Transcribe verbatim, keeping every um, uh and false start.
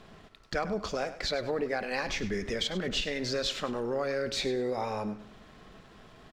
double click, because I've already got an attribute there. So I'm going to change this from Arroyo to um,